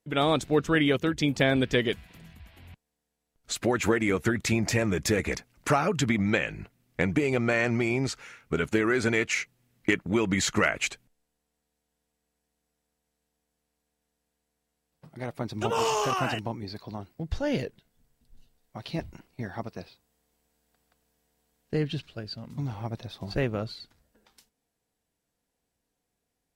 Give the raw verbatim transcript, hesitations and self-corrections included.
Keep it on Sports Radio thirteen ten, The Ticket. Sports Radio thirteen ten, The Ticket. Proud to be men. And being a man means that if there is an itch, it will be scratched. I gotta find some bump, gotta find some bump music. Hold on. We'll play it. I can't. Here, how about this? Dave, just play something. Oh, no, how about this? Hold on. Save us.